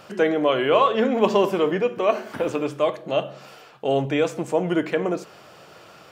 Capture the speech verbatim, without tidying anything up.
Ich denke mal, ja, irgendwas hat sich da wieder da, also das taugt mir. Und die ersten Formen wieder kommen jetzt.